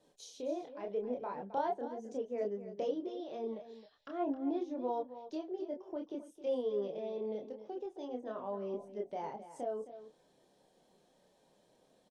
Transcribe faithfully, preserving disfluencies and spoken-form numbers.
shit. I've been hit by a bus. I'm supposed to take care of this baby, and I'm miserable. Give me the quickest thing, and the quickest thing is not always the best. So